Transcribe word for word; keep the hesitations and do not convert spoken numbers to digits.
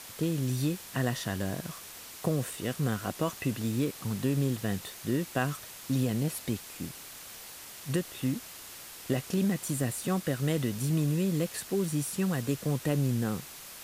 liées à la chaleur, confirme un rapport publié en deux mille vingt-deux par l'I N S P Q. De plus, la climatisation permet de diminuer l'exposition à des contaminants,